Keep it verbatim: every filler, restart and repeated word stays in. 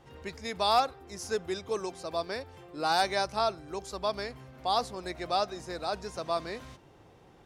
पिछली बार इस बिल को लोकसभा में लाया गया था। लोकसभा में पास होने के बाद इसे राज्यसभा में